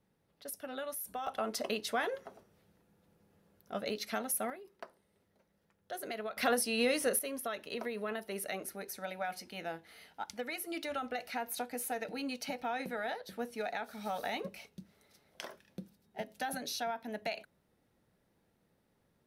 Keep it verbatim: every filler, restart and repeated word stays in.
Just put a little spot onto each one, of each colour, sorry. Doesn't matter what colours you use, it seems like every one of these inks works really well together. Uh, the reason you do it on black cardstock is so that when you tap over it with your alcohol ink, it doesn't show up in the back.